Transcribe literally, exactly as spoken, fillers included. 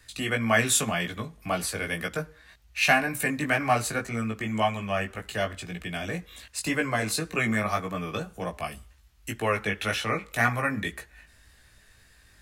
Steven മൈൽസുമായിരുന്നു മത്സര രംഗത്ത്. Shannon ഫെന്റിമാൻ മത്സരത്തിൽ നിന്ന് പിൻവാങ്ങുന്നതായി പ്രഖ്യാപിച്ചതിന് പിന്നാലെ സ്റ്റീവൻ മൈൽസ് പ്രീമിയർ ആകുമെന്നത് ഉറപ്പായി. ഇപ്പോഴത്തെ ട്രഷറർ കാമറൺ ഡിക്ക്